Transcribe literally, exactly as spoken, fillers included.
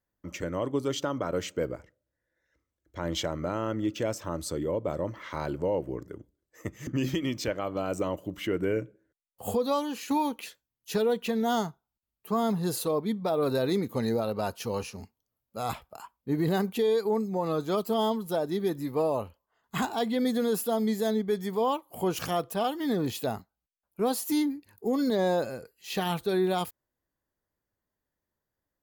کنار گذاشتم براش ببر. پنجشنبه هم یکی از همسایه‌ها برام حلوا آورده بود. می‌بینی چقدر وضعم خوب شده؟ خدا رو شکر. چرا که نه؟ تو هم حسابی برادری میکنی برای بچه هاشون. به به. میبینم که اون مناجات هم زدی به دیوار. اگه میدونستم میزنی به دیوار خوشخط‌تر مینوشتم. راستی اون شهرداری رفت